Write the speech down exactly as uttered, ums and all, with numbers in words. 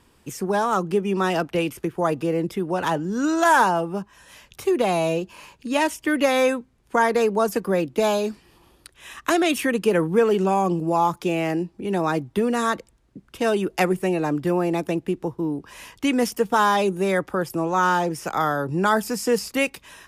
So, well, I'll give you my updates before I get into what I love today. Yesterday, Friday, was a great day. I made sure to get a really long walk in. You know, I do not tell you everything that I'm doing. I think people who demystify their personal lives are narcissistic.